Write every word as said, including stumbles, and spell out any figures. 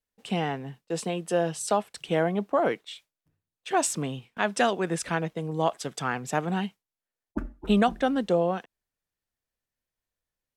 can. Just needs a soft, caring approach. Trust me, I've dealt with this kind of thing lots of times, haven't I? He knocked on the door